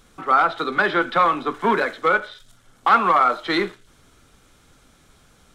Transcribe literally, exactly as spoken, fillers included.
In contrast to the measured tones of food experts, UNRWA's chief